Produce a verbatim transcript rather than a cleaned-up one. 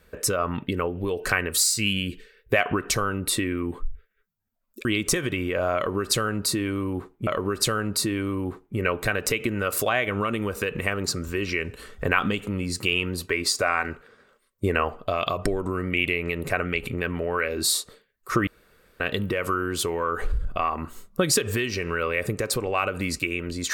that, um, you know, we'll kind of see that return to creativity, uh, a return to a return to, you know, kind of taking the flag and running with it and having some vision and not making these games based on, you know, uh, a boardroom meeting and kind of making them more as creative endeavors or, um, like I said, vision, really. I think that's what a lot of these games, these